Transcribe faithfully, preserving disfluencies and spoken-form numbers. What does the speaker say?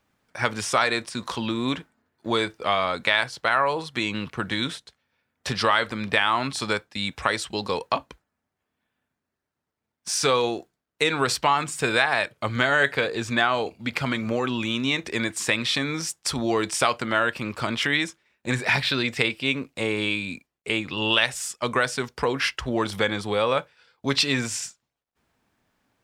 have decided to collude with uh, gas barrels being produced to drive them down so that the price will go up. So in response to that, America is now becoming more lenient in its sanctions towards South American countries and is actually taking a a less aggressive approach towards Venezuela, which is